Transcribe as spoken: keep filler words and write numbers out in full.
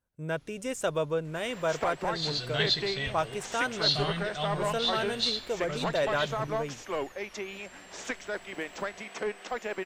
नतीजे सबबि नएं बरिपा थियल मुल्क पाकिस्तान मंझि मुसलमाननि जी हिक वॾी तइदाद हली वई।